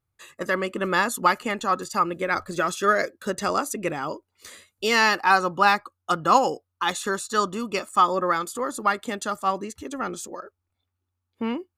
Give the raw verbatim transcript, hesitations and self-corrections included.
If they're making a mess, why can't y'all just tell them to get out? Because y'all sure could tell us to get out. And as a Black adult, I sure still do get followed around stores. So why can't y'all follow these kids around the store? Hmm?